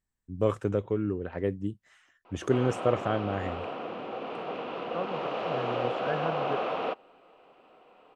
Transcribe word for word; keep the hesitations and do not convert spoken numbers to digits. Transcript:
الضغط ده كله والحاجات دي مش كل الناس تعرف تتعامل معاها يعني. طبعا يعني مش اي حد